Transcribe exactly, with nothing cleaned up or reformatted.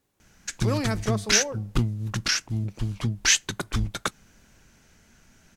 We only have to trust the Lord.